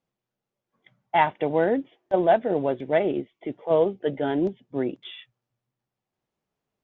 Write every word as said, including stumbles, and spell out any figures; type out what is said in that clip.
Afterwards, the lever was raised to close the gun's breech.